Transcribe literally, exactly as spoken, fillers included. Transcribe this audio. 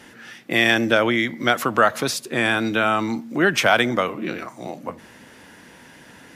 And uh, we met for breakfast, and um, we were chatting about, you know, what